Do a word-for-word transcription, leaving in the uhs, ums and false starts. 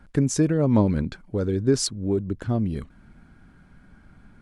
Consider a moment whether this would become you.